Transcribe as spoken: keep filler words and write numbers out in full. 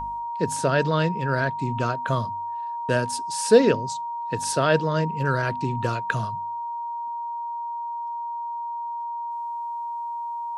at sideline interactive dot com. That's sales at sideline interactive dot com.